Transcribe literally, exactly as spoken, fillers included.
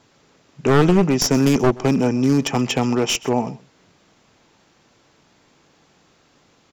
Dolly recently opened a new Cham Cham restaurant.